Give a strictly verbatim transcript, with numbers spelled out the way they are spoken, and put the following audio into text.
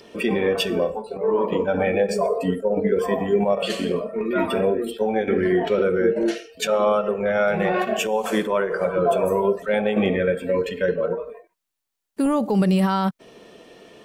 ဖြစ်နေတဲ့အချိန်မှာကျွန်တော်တို့ဒီနာမည်နဲ့ဒီပုံပြီးတော့ C D O မှာဖြစ်ပြီးတော့ဒီကျွန်တော်တို့သုံးတဲ့လူတွေအတွက်လည်းပဲခြားလုပ်ငန်းနဲ့ကြောထွေးသွားတဲ့အခါကျတော့ကျွန်တော်တို့ branding အနေနဲ့လည်းကျွန်တော်တို့ထိခိုက်ပါတယ်သူတို့ company ဟာ